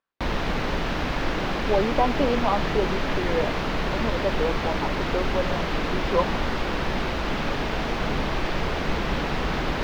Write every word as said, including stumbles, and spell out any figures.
我一般最经常吃的就是，因为我在德国嘛，就德国那种啤酒。